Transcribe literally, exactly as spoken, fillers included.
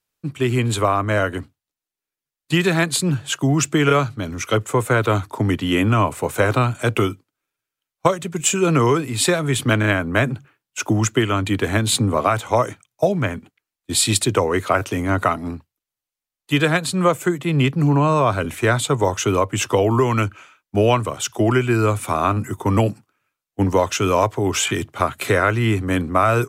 blev hendes varemærke. Ditte Hansen, skuespiller, manuskriptforfatter, komedienne og forfatter, er død. Højde betyder noget, især hvis man er en mand. Skuespilleren Ditte Hansen var ret høj og mand. Det sidste dog ikke ret længere gangen. Ditte Hansen var født i nitten halvfjerds og voksede op i Skovlunde. Moren var skoleleder, faren økonom. Hun voksede op hos et par kærlige, men meget